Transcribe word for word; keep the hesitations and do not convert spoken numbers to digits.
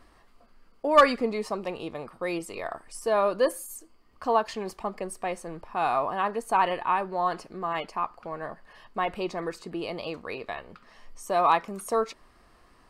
Or you can do something even crazier. So this collection is Pumpkin Spice and Poe, and I've decided I want my top corner, my page numbers, to be in a raven. So I can search